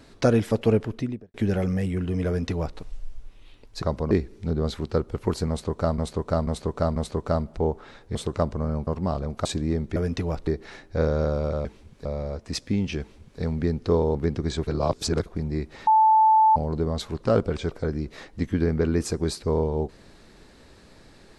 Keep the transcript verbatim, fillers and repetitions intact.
Il fattore Putilli per chiudere al meglio il duemilaventiquattro. Sì. Campo, sì, noi dobbiamo sfruttare per forza il nostro campo, nostro campo, nostro campo, nostro campo. Il nostro campo non è un normale, è un campo che si riempie ventiquattro. Eh, eh, ti spinge, è un vento, un vento che si offre l'Apsera, quindi lo dobbiamo sfruttare per cercare di, di chiudere in bellezza questo.